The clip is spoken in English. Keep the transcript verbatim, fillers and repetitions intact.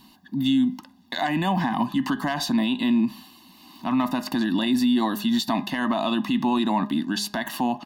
you, I know how. You procrastinate, and I don't know if that's because you're lazy or if you just don't care about other people, you don't want to be respectful.